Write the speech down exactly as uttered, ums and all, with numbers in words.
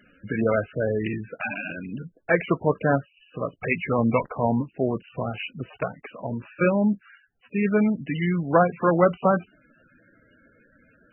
video essays and extra podcasts. So that's patreon.com forward slash the stacks on film. Stephen, do you write for a website?